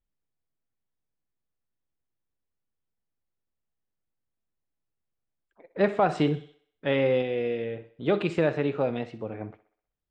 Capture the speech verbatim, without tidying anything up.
Es fácil. Eh, yo quisiera ser hijo de Messi, por ejemplo.